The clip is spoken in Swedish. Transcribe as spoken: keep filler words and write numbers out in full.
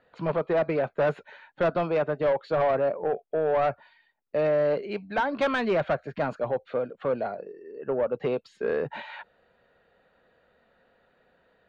som har fått diabetes, för att de vet att jag också har det. Och, och eh, ibland kan man ge faktiskt ganska hoppfulla råd och tips.